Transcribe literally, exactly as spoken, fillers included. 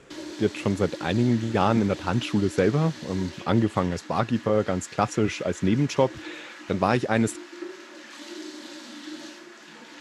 Jetzt schon seit einigen Jahren in der Tanzschule selber, ähm, angefangen als Barkeeper, ganz klassisch als Nebenjob. Dann war ich eines